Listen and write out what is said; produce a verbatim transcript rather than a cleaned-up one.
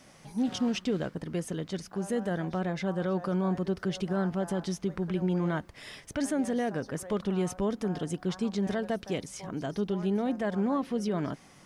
Nici nu știu dacă trebuie să le cer scuze, dar îmi pare așa de rău că nu am putut câștiga în fața acestui public minunat. Sper să înțeleagă că sportul e sport, într-o zi câștigi, într-alta pierzi. Am dat totul din noi, dar nu a fost ziua noastră.